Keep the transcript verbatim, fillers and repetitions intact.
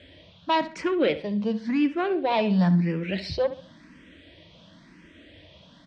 Mae'r tywydd yn ddifrifol wael am ryw reswm.